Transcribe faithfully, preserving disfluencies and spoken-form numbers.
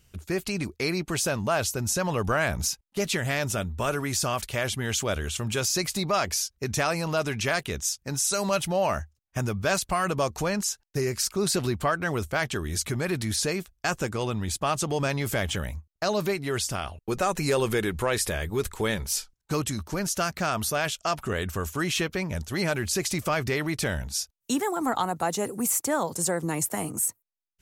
fifty to eighty percent less than similar brands. Get your hands on buttery soft cashmere sweaters from just sixty bucks, Italian leather jackets, and so much more. And the best part about Quince, they exclusively partner with factories committed to safe, ethical, and responsible manufacturing. Elevate your style without the elevated price tag with Quince. Go to quince.com slash upgrade for free shipping and three sixty-five day returns. Even when we're on a budget, we still deserve nice things.